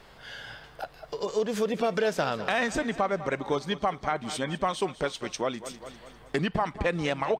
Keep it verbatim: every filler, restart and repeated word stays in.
Odi for nipa bresa no. Eh say nipa be bre because nipa mpa adusua nipa so mpa spirituality. E nipa mpa ne ma wo